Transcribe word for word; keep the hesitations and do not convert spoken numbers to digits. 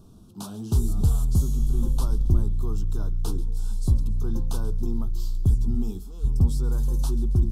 В моей жизни суки прилипают к моей коже, как пыль. Сутки пролетают мимо, это миф. Мусора хотели придумать